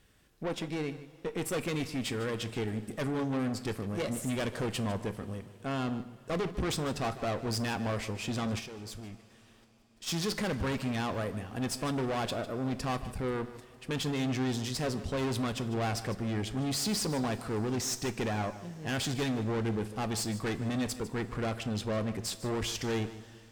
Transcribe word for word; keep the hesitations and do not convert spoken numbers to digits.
What you're getting? It's like any teacher or educator. Everyone learns differently, yes. and you got to coach them all differently. Um, the other person I want to talk about was Nat Marshall. She's on the show this week. She's just kind of breaking out right now, and it's fun to watch. I, when we talked with her, she mentioned the injuries, and she hasn't played as much over the last couple of years. When you see someone like her really stick it out, mm-hmm. and now she's getting rewarded with obviously great minutes, but great production as well. I think it's four straight